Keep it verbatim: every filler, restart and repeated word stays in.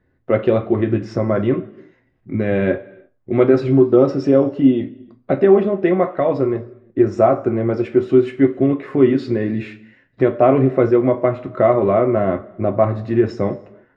para aquela corrida de San Marino, né? Uma dessas mudanças é o que até hoje não tem uma causa, né, exata, né, mas as pessoas especulam que foi isso, né? Eles tentaram refazer alguma parte do carro lá na, na barra de direção,